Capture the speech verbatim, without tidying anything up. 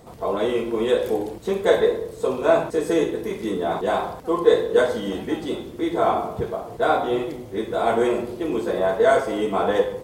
ထောင်လိုင်းကွန်ရက်ကိုချင်းကပ်တဲ့စုံစမ်းစစ်ဆေးအသိပညာရတိုးတက်ရရှိလေ့ကျင့်ပေးထားဖြစ်ပါတယ်။ဒါအပြင်ဒေသအတွင်းပြည်မှုဆိုင်ရာတရားစီရင်မှာလည်း